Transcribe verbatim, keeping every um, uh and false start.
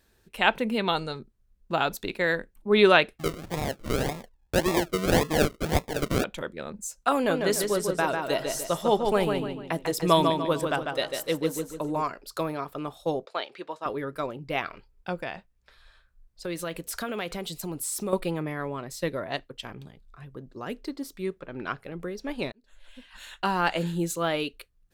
Captain came on the loudspeaker. Were you like... about turbulence? Oh no, oh, no this, this was, was about, about this. this. The whole, the whole plane, plane at this, at this moment, moment was about, about this. this. It was, it was alarms going off on the whole plane. People thought we were going down. Okay. So he's like, it's come to my attention someone's smoking a marijuana cigarette, which I'm like, I would like to dispute, but I'm not going to raise my hand. Uh, and he's like,